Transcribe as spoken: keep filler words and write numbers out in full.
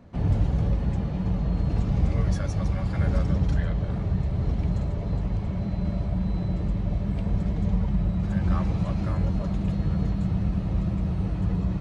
Viszont az maga nada do triada. Gamma, gamma.